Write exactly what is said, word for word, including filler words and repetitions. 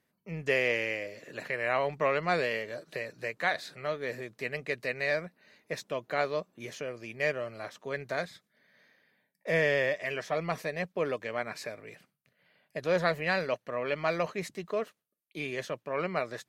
de le generaba un problema de, de, de cash, ¿no? Que tienen que tener estocado, y eso es dinero en las cuentas, eh, en los almacenes, pues lo que van a servir. Entonces, al final, los problemas logísticos y esos problemas de,